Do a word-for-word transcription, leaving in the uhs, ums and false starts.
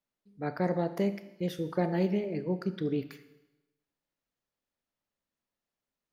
Bakar batek ez zeukan aire egokiturik.